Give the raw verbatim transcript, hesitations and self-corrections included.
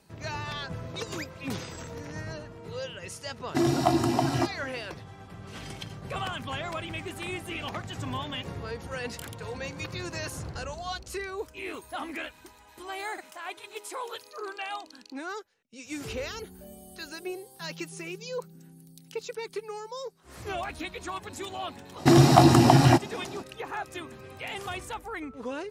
What did I step on? Fire hand! Come on, Blair, why do you make this easy? It'll hurt just a moment. My friend, don't make me do this. I don't want to. Ew, I'm gonna... Blair, I can control it for now. Huh? You, you can? Does that mean I can save you? Get you back to normal? No, I can't control it for too long. You have to do it. You, you have to. End my suffering. What?